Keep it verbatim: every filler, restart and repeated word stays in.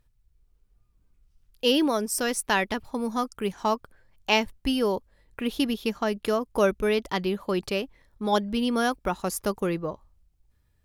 এই মঞ্চই ষ্টাৰ্টআপসমূহক কৃষক, এফ পি অ, কৃষি বিশেষজ্ঞ, কৰ্পোৰেট আদিৰ সৈতে মত বিনিময়ক প্ৰশস্ত কৰিব।